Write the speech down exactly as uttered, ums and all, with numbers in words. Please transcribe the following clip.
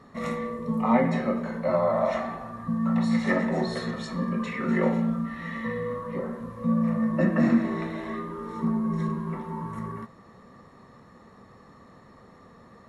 I took uh, a couple samples of some material here.